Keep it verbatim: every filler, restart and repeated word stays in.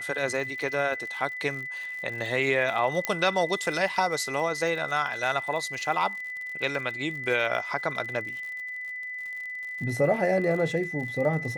فرقة زي دي كده تتحكم ان هي، او ممكن ده موجود في اللائحة بس اللي هو زي اللي انا اللي انا خلاص مش هلعب غير لما تجيب آه، حكم اجنبي. بصراحة يعني أنا شايفه بصراحة